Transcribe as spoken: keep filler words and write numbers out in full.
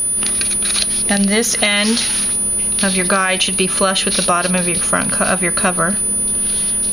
And this end of your guide should be flush with the bottom of your front co of your cover.